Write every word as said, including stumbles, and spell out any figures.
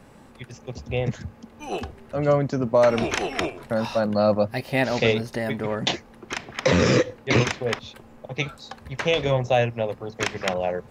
What's the game? I'm going to the bottom, trying to find lava. I can't open okay. this damn door. Give it a switch. Okay, you can't go inside of another person if you're not a ladder.